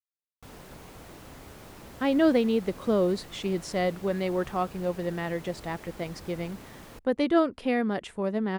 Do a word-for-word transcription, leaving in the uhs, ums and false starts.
"I know they need the clothes," she had said when they were talking over the matter just after Thanksgiving, "but they don't care much for them